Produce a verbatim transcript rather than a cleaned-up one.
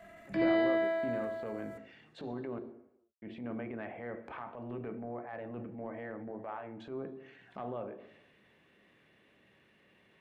I love it, you know, so, and, so what we're doing is, you know, making that hair pop a little bit more, adding a little bit more hair and more volume to it. I love it.